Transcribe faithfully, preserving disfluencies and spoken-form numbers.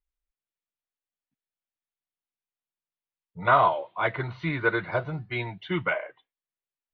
Now I can see that it hasn't been too bad.